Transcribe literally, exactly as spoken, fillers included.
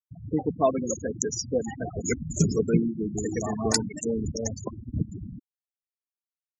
think we're probably going to take this step back. So they usually do it.